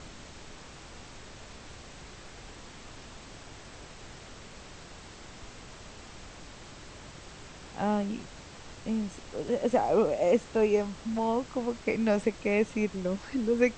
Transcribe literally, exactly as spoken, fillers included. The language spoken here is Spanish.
Ay, es- o sea, estoy en modo como que no sé qué decirlo, no sé